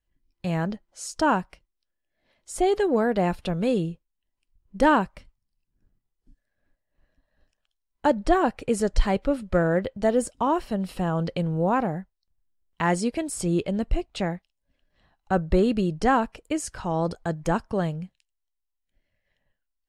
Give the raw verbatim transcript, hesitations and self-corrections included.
and stuck. Say the word after me. Duck. A duck is a type of bird that is often found in water, as you can see in the picture. A baby duck is called a duckling.